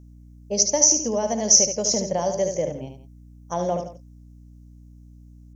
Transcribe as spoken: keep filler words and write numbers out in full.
Està situada en el sector central del terme, al nord.